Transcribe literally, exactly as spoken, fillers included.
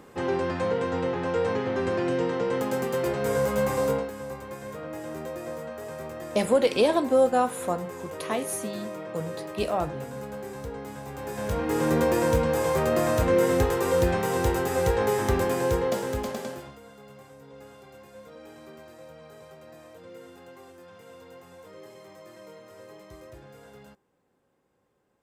Er wurde Ehrenbürger von Kutaisi und Georgien.